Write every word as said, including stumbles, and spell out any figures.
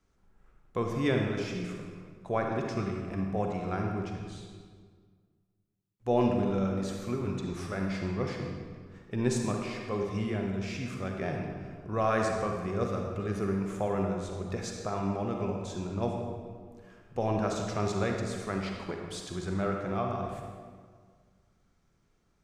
Both he and Le Chiffre quite literally embody languages. Bond, we learn, is fluent in French and Russian, inasmuch both he and Le Chiffre again rise above the other blithering foreigners or desk-bound monoglots in the novel. Bond has to translate his French quips to his American ally.